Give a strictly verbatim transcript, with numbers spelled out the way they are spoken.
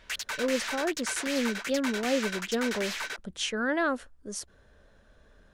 It was hard to see in the dim light of the jungle, but sure enough, the